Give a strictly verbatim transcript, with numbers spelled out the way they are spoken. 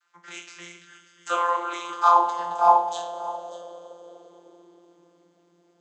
completely, thoroughly out and out.